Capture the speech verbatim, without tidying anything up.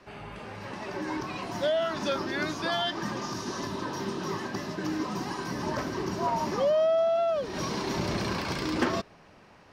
There's the music. Woo!